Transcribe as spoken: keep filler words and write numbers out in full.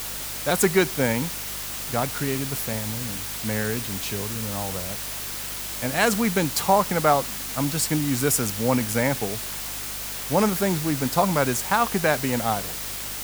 That's a good thing. God created the family and marriage and children and all that. And as we've been talking about, I'm just going to use this as one example. One of the things we've been talking about is how could that be an idol?